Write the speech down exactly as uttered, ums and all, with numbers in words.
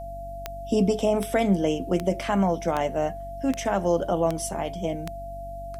He became friendly with the camel driver who traveled alongside him.